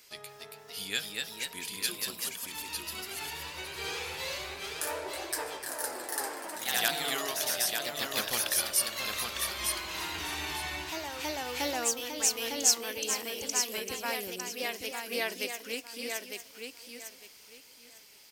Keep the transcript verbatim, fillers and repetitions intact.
Hier, hier spielt die Zukunft. Young Euroclass, der Podcast. Hello, hello, hello, hello, Maria. We are the Greek, we are the Greek, we are the Greek.